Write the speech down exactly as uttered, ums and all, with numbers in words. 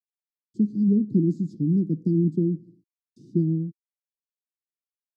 所以他有可能是从那个当中挑